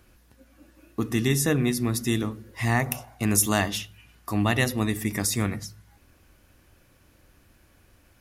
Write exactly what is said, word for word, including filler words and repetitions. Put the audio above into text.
Utiliza el mismo estilo hack and slash, con varias modificaciones.